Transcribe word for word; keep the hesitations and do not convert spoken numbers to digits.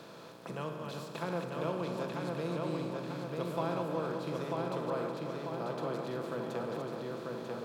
You know, just kind of knowing that he's maybe the final words he's able to write uh, to his dear friend Timothy.